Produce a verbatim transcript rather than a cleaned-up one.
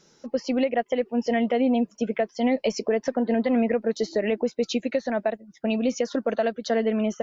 È possibile grazie alle funzionalità di identificazione e sicurezza contenute nel microprocessore, le cui specifiche sono aperte e disponibili sia sul portale ufficiale del Ministero